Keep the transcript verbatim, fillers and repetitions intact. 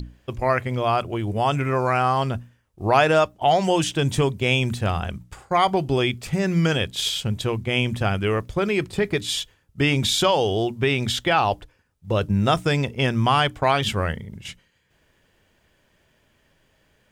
the parking lot. We wandered around right up almost until game time, probably ten minutes until game time. There were plenty of tickets being sold, being scalped, but nothing in my price range.